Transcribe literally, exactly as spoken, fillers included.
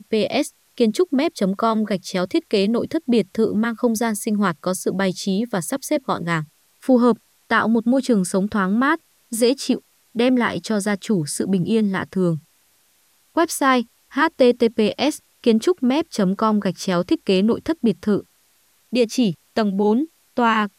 p s kiến trúc mép chấm com gạch chéo thiết kế nội thất biệt thự mang không gian sinh hoạt có sự bài trí và sắp xếp gọn gàng, phù hợp, tạo một môi trường sống thoáng mát, dễ chịu, đem lại cho gia chủ sự bình yên lạ thường. Website h t t p s kiến trúc mép chấm com gạch chéo thiết kế nội thất biệt thự. Địa chỉ tầng bốn, tòa